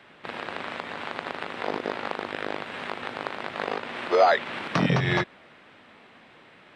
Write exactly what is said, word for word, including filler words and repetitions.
Right. Yeah.